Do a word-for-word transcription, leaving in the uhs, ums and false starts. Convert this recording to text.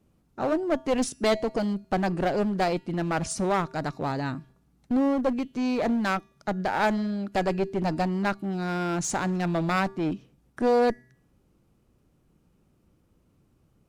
Awan mo ti respeto kan panagraem da iti namarswa kadakwada. No dagiti anak at daan kadagiti naganak nga saan nga mamati. Ket